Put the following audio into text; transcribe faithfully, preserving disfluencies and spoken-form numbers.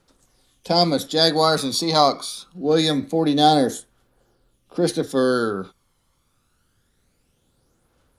Thomas, Jaguars and Seahawks. William, forty-niners. Christopher,